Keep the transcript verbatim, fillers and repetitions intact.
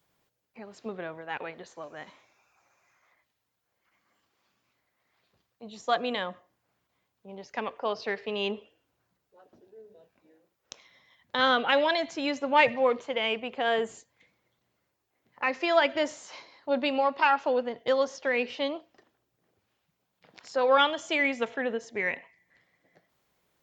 Here, let's move it over that way just a little bit. You just let me know. You can just come up closer if you need. Lots of room up here. Um, I wanted to use the whiteboard today because I feel like this would be more powerful with an illustration. So we're on the series, The Fruit of the Spirit.